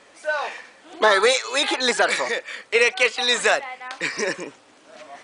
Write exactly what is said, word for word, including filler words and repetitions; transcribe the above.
So, mate, we we can lizard for. It a catch lizard.